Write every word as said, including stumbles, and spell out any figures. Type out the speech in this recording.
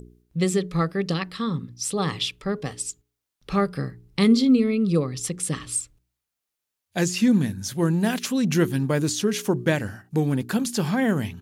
Visit parker.com slash purpose. Parker, engineering your success. As humans, we're naturally driven by the search for better. But when it comes to hiring,